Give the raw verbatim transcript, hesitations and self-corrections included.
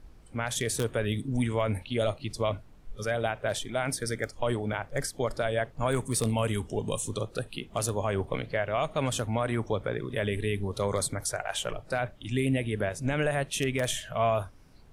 Másrésztről pedig úgy van kialakítva az ellátási lánc, hogy ezeket hajón át exportálják, a hajók viszont Mariupolból futottak ki. Azok a hajók, amik erre alkalmasak, Mariupol pedig ugye elég régóta orosz megszállás alatt áll. Így lényegében ez nem lehetséges, a